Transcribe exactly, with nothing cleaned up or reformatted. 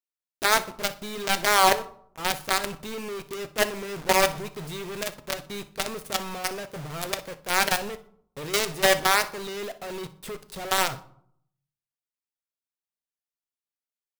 ताक प्रति लगाव आ शांति निकेतन में बौद्धिक जीवनक प्रति कम सम्मानक भावक कारण रे जयबाक लेल अनिच्छुक छलाह।